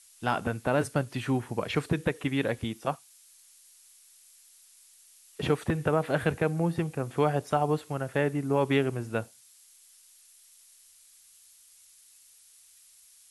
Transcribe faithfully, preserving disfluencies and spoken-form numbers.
لا ده انت لازم تشوفه بقى. شفت انت الكبير اكيد صح؟ شفت انت بقى في اخر كام موسم كان في واحد صاحبه اسمه نفادي اللي هو بيغمز ده.